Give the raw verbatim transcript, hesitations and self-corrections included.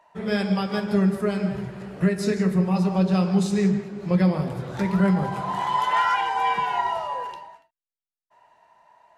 Man, my mentor and friend, great singer from Azerbaijan, Muslim Magomed. Thank you very much.